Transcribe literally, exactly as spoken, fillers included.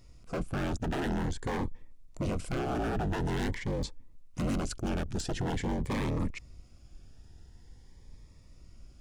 So far as the diamonds go, we have found a lot of other actions that let us clear up the situation very much.